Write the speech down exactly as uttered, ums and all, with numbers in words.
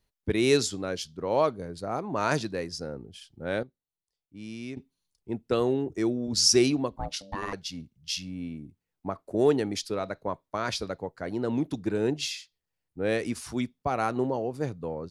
preso nas drogas há mais de dez anos, né? E então eu usei uma quantidade de maconha misturada com a pasta da cocaína muito grande, né? E fui parar numa overdose.